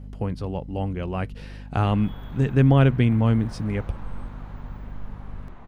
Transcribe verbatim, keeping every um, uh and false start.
points a lot longer. Like, um, th- there might have been moments in the